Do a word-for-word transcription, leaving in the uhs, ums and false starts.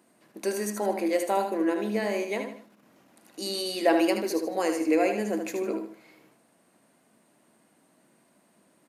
Entonces como que ella estaba con una amiga de ella y la amiga empezó como a decirle vainas al chulo